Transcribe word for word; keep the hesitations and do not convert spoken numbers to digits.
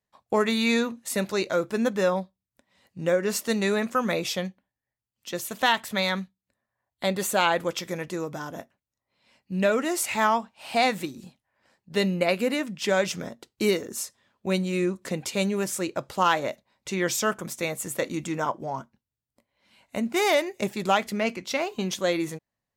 Or do you simply open the bill, notice the new information, just the facts, ma'am, and decide what you're going to do about it? Notice how heavy the negative judgment is when you continuously apply it to your circumstances that you do not want. And then, if you'd like to make a change, ladies and